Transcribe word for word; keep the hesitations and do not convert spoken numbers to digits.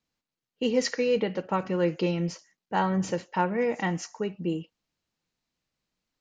He has created the popular games Balance of Power and Squigby.